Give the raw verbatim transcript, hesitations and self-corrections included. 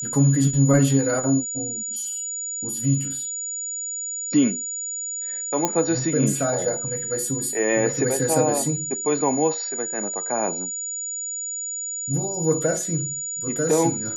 de como que a gente vai gerar os, os vídeos. Sim. Então vamos fazer o Vamos seguinte, pensar já cara. como é que vai ser, o, es- como É, é que você vai vai ser, sabe estar, assim? depois do almoço, você vai estar aí na tua casa? Vou votar sim, votar Então, sim, ó.